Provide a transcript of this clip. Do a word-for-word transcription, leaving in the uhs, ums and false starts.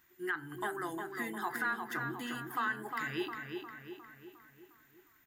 銀澳路勸學生早啲返屋企。